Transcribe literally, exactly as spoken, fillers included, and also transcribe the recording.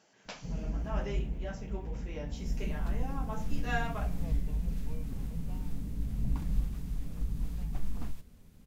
Alamak, nowadays you ask me to go buffet ah, cheesecake ah, !aiya! must eat lah but